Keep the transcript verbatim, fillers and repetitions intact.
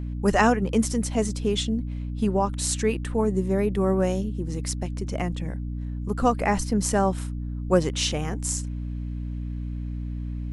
Without an instant's hesitation, he walked straight toward the very doorway he was expected to enter. Lecoq asked himself, was it chance?